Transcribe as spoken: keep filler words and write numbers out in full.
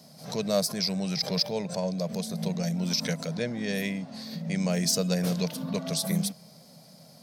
Kod nas nižu muzičku školu, pa onda posle toga i muzičke akademije i ima i sada i na doktorskim